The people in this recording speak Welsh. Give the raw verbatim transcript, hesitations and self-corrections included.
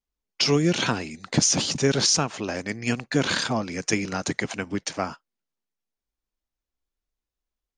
Drwy'r rhain cysylltir y safle yn uniongyrchol i adeilad y gyfnewidfa.